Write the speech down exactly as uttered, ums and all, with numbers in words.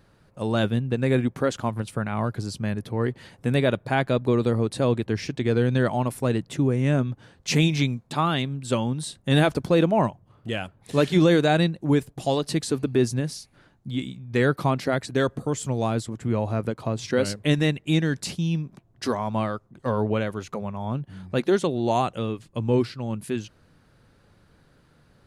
eleven. Then they got to do press conference for an hour because it's mandatory. Then they got to pack up, go to their hotel, get their shit together, and they're on a flight at two a.m., changing time zones, and have to play tomorrow. Yeah. Like, you layer that in with politics of the business, you, their contracts, their personal lives, which we all have that cause stress, right. and then inter-team drama or, or whatever's going on. Mm-hmm. Like, there's a lot of emotional and physical